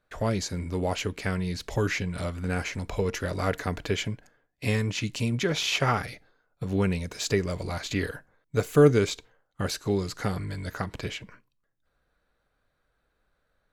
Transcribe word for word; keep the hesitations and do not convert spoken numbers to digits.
twice in the Washoe County's portion of the National Poetry Out Loud competition, and she came just shy of winning at the state level last year, the furthest our school has come in the competition.